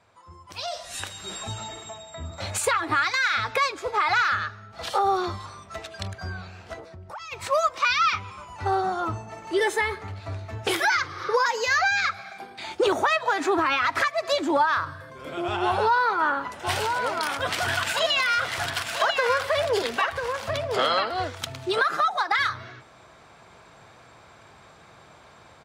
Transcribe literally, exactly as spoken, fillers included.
想啥呢？赶紧出牌啦！哦，快出牌！哦，一个三，四，我赢了！你会不会出牌呀？他是地主。我忘了，我忘了。谢呀！我等会分你吧，等会分你吧。你们合伙的。